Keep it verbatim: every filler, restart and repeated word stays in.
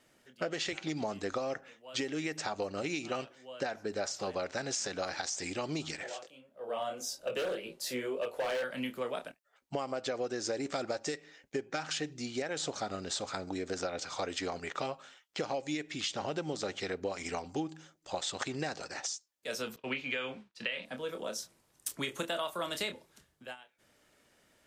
و به شکلی ماندگار جلوی توانایی ایران در به دست آوردن سلاح هسته‌ای را می‌گرفت. محمد جواد ظریف البته به بخش دیگر سخنان سخنگوی وزارت خارجه آمریکا که حاوی پیشنهاد مذاکره با ایران بود پاسخی نداده است.